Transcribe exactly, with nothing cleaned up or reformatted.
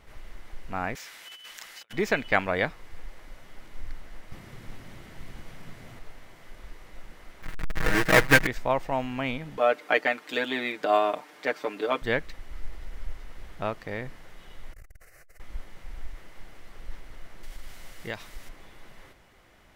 Nice. Decent camera, yeah. This object is far from me, but I can clearly read the text from the object. Okay. Yeah.